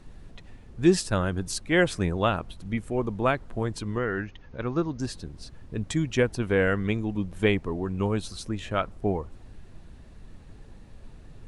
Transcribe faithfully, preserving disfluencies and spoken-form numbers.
This time had scarcely elapsed before the black points emerged at a little distance, and two jets of air mingled with vapor were noiselessly shot forth.